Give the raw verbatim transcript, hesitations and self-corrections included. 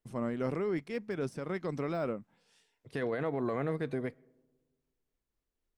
y los reubiqué, pero se recontrolaron. Qué bueno, por lo menos que te